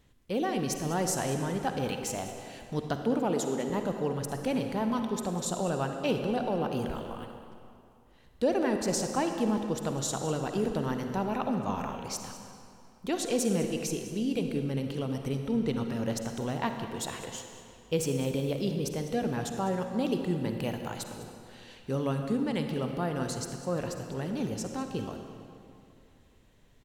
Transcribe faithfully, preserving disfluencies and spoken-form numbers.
Eläimistä laissa ei mainita erikseen, mutta turvallisuuden näkökulmasta kenenkään matkustamossa olevan ei tule olla irrallaan. Törmäyksessä kaikki matkustamossa oleva irtonainen tavara on vaarallista. Jos esimerkiksi viidenkymmenen kilometrin tuntinopeudesta tulee äkkipysähdys, esineiden ja ihmisten törmäyspaino nelikymmenkertaistuu, jolloin kymmenen kilon painoisesta koirasta tulee neljäsataa kiloa.